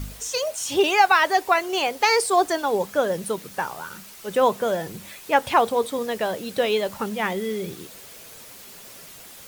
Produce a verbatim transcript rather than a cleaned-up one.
新奇了吧这观念？但是说真的，我个人做不到啦。我觉得我个人要跳脱出那个一对一的框架，还是